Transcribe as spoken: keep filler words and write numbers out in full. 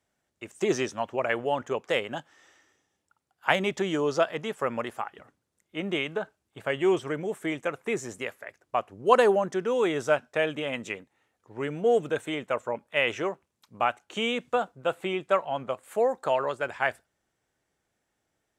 If this is not what I want to obtain, I need to use a different modifier. Indeed, if I use remove filter, this is the effect. But what I want to do is uh, tell the engine, remove the filter from Azure, but keep the filter on the four colors that I have